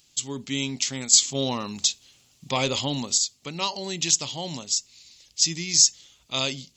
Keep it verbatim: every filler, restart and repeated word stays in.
were being transformed by the homeless. But not only just the homeless. See, these uh,